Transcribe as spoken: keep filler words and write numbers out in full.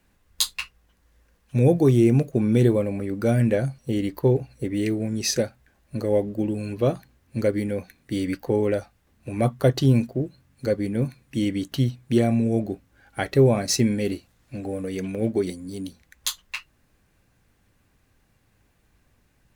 Muwogo y'emu ku mmere wano mu Uganda eriko ebyewuunyisa nga waggulu nva nga bino bye bikoola, mu makkati nku nga bino bye biti bya muwogo ate wansi mmere ng'ono ye muwogo yennyini.